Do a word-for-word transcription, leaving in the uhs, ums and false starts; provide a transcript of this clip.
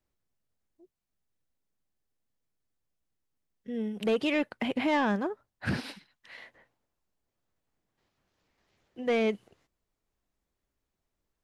음, 내기를 해, 해야 하나? 네,